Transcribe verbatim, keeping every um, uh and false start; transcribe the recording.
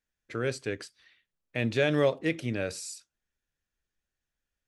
characteristics, and general ickiness.